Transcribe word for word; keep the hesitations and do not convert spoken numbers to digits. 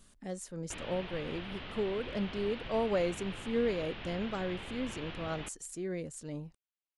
As for Mister Orgreave, he could and did always infuriate them by refusing to answer seriously.